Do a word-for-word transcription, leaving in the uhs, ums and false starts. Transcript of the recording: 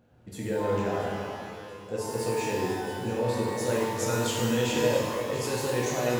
together and that that's associated. You know, also it's like it's a discrimination. Yeah. It's just like a triangle.